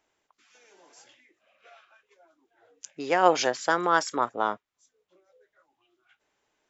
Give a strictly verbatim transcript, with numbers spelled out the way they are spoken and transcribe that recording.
я уже сама смогла